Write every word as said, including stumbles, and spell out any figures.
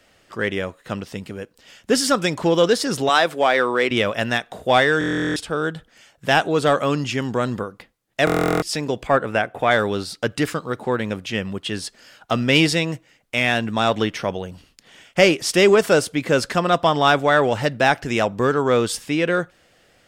radio, come to think of it. This is something cool, though. This is Livewire Radio, and that choir you just heard, that was our own Jim Brunberg. Every single part of that choir was a different recording of Jim, which is amazing and mildly troubling. Hey, stay with us, because coming up on Livewire, we'll head back to the Alberta Rose Theater.